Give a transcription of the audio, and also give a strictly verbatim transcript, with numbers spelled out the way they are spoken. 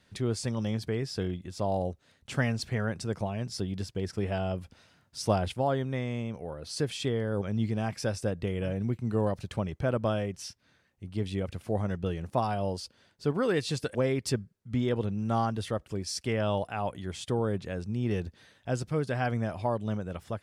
to a single namespace, so it's all transparent to the client. So you just basically have slash volume name or a C I F share, and you can access that data, and we can go up to twenty petabytes. It gives you up to four hundred billion files. So really, it's just a way to be able to non-disruptively scale out your storage as needed, as opposed to having that hard limit that a Flex